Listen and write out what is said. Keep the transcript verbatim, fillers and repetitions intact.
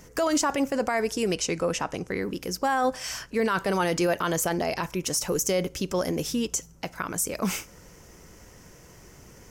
going shopping for the barbecue, make sure you go shopping for your week as well. You're not going to want to do it on a Sunday after you just hosted people in the heat. I promise you.